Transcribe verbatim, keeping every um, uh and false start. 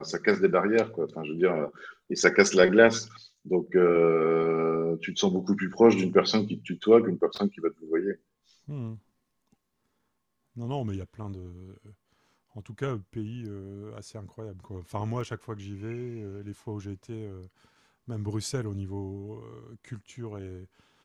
ça casse des barrières, quoi. Enfin, je veux dire, et ça casse la glace. Donc, euh, tu te sens beaucoup plus proche d'une personne qui te tutoie qu'une personne qui va te vouvoyer. Mmh. Non, non, mais il y a plein de... En tout cas, pays euh, assez incroyable, quoi. Enfin, moi, à chaque fois que j'y vais, euh, les fois où j'ai été, euh, même Bruxelles, au niveau euh, culture et